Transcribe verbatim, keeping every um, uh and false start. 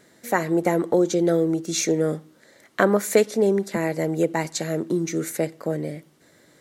فهمیدم اوج ناامیدیشونو، اما فکر نمی کردم یه بچه هم اینجور فکر کنه.